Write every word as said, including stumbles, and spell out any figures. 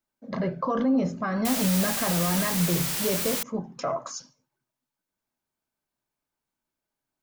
Recorren España en una caravana de siete food trucks.